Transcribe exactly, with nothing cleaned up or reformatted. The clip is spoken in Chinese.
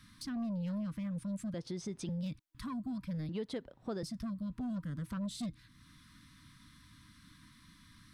上面你拥有非常丰富的知识经验，透过可能 YouTube 或者是透过部落格的方式